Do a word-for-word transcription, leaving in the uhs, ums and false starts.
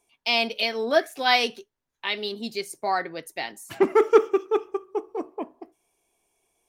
And it looks like, I mean, he just sparred with Spence.